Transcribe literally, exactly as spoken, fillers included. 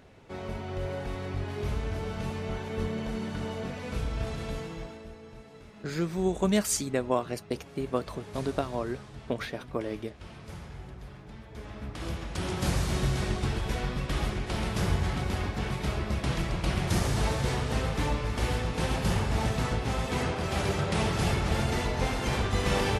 Je vous remercie d'avoir respecté votre temps de parole, mon cher collègue.